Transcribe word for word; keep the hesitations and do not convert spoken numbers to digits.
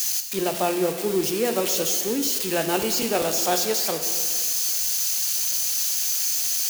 i la paleoecologia dels esculls i l'anàlisi de les fàsies salvatges.